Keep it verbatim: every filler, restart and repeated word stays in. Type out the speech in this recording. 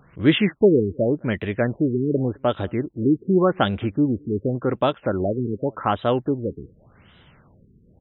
विशिश्ट वेवसायीक मेट्रिकांची वाड मोजपाखातीर लेखी वा सांख्यिकी विश्लेशण करपाक सल्लागाराचो खासा उपेग जाता.